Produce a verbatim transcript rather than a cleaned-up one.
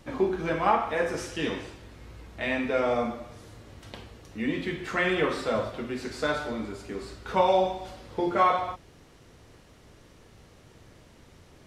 Hook them up as a skill. And um, you need to train yourself to be successful in the skills. Call, hook up,